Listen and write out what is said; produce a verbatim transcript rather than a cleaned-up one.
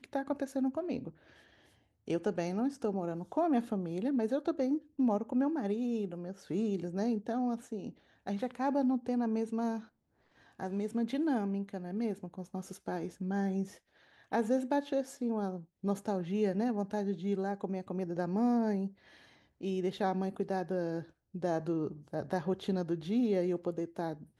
que está acontecendo comigo. Eu também não estou morando com a minha família, mas eu também moro com meu marido, meus filhos, né? Então, assim, a gente acaba não tendo a mesma, a mesma dinâmica, não é mesmo, com os nossos pais, mas às vezes bate assim uma nostalgia, né? Vontade de ir lá comer a comida da mãe e deixar a mãe cuidar da, da, do- da, da rotina do dia e eu poder estar